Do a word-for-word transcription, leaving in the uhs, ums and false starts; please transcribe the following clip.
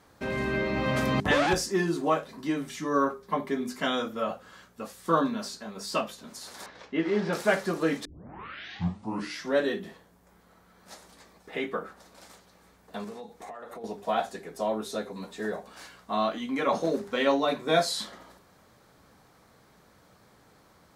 And this is what gives your pumpkins kind of the, the firmness and the substance. It is effectively shredded paper and little particles of plastic. It's all recycled material. Uh, you can get a whole bale like this.